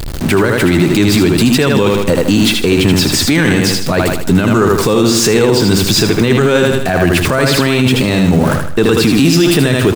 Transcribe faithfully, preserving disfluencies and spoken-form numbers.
directory that gives you a detailed look at each agent's experience, like the number of closed sales in a specific neighborhood, average price range, and more. It lets you easily connect with